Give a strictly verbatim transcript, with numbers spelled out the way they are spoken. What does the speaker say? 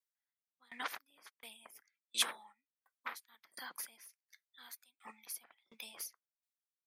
One of these plays, "Joan", was not a success, lasting only several days.